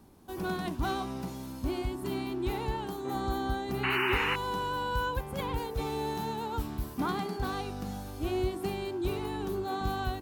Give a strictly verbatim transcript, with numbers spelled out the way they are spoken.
My hope is in you, Lord, in you, it's in you. My life is in you, Lord.